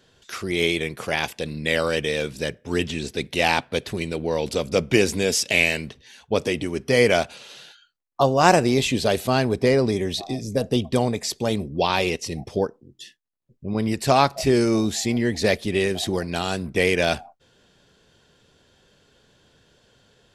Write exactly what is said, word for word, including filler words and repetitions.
create and craft a narrative that bridges the gap between the worlds of the business and what they do with data. A lot of the issues I find with data leaders is that they don't explain why it's important. And when you talk to senior executives who are non-data